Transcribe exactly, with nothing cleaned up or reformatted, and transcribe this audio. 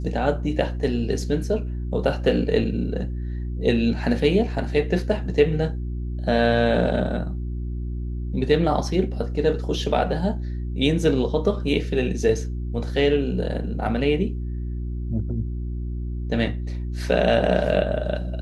بتعدي تحت السبنسر او تحت ال ال الحنفيه الحنفيه بتفتح، بتملى آه بتملى عصير، بعد كده بتخش بعدها ينزل الغطا يقفل الازازه. متخيل ال- العمليه دي؟ تمام. ف